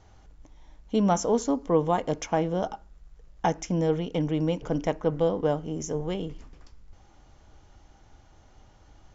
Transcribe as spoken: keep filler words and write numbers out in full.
he must also provide A travel itinerary and remain contactable while he is away